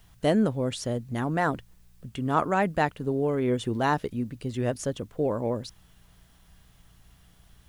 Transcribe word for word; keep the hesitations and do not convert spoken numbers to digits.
Then the horse said, "Now mount, but do not ride back to the warriors who laugh at you because you have such a poor horse."